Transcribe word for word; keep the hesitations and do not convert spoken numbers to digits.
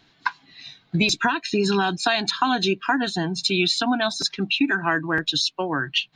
These proxies allowed Scientology partisans to use someone else's computer hardware to sporge.